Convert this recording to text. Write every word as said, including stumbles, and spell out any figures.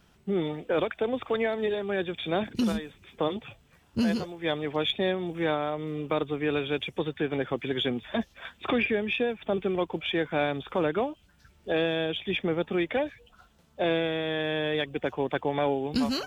Hmm, rok temu skłoniła mnie moja dziewczyna, która jest stąd. Mm-hmm. Namówiła mnie właśnie, mówiła bardzo wiele rzeczy pozytywnych o pielgrzymce. Skusiłem się, w tamtym roku przyjechałem z kolegą, e, szliśmy we trójkę, e, jakby taką, taką małą, małą mm-hmm.